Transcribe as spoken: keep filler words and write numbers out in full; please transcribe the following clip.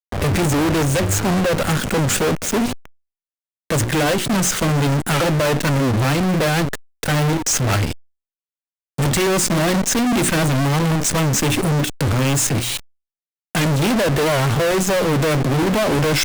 Episode sechshundertachtundvierzig, das Gleichnis von den Arbeitern im Weinberg, Teil zwei. Matthäus neunzehn, die Verse neunundzwanzig und dreißig. Ein jeder, der Häuser oder Brüder oder